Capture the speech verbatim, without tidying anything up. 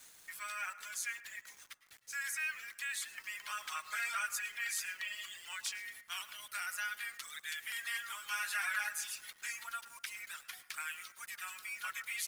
Can you put it on me on the beach?